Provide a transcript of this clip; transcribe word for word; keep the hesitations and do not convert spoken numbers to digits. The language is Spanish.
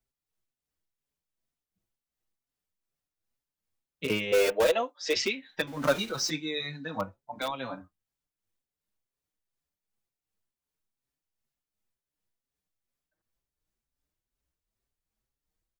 Eh, bueno, sí, sí, tengo un ratito, así que démosle, pongámosle bueno.